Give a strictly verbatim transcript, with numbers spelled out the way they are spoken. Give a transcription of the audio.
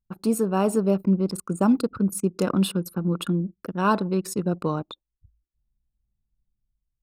Auf diese Weise werfen wir das gesamte Prinzip der Unschuldsvermutung geradewegs über Bord.